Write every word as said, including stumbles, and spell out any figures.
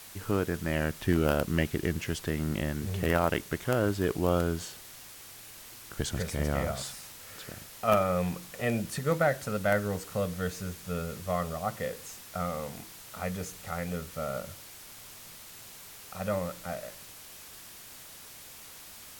hood in there to uh, make it interesting and mm-hmm. chaotic because it was Christmas, Christmas chaos. chaos. That's right. Um, and to go back to the Bad Girls Club versus the Von Rockets, um, I just kind of, uh, I don't, I,